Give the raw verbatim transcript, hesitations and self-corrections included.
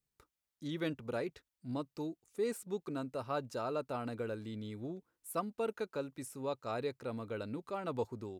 ಈವೆಂಟ್ಬ್ರೈಟ್ ಮತ್ತು ಫೇಸ್ಬುಕ್ ನಂತಹ ಜಾಲತಾಣಗಳಲ್ಲಿ ನೀವು ಸಂಪರ್ಕ ಕಲ್ಪಿಸುವ ಕಾರ್ಯಕ್ರಮಗಳನ್ನು ಕಾಣಬಹುದು.